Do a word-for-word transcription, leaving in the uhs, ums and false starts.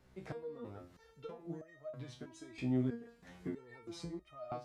Come the moment, don't worry what dispensation you live in. You're going to have the same trials